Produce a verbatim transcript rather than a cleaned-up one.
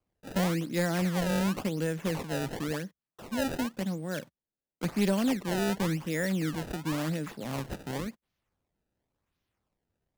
and you're unwilling to live his will here, this isn't going to work. If you don't agree with him here and you just ignore his laws here,